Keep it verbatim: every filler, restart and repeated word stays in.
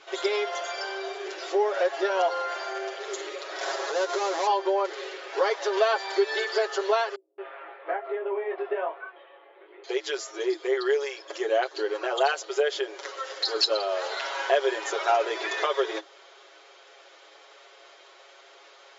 The game for Adele. They've got Hall going right to left. Good defense from Latin. Back the other way is Adele. They just, they, they really get after it. And that last possession was uh, evidence of how they can cover the